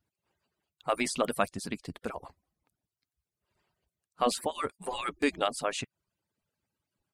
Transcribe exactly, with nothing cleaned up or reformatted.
Han visslade faktiskt riktigt bra. Hans far var byggnadsarkitekt.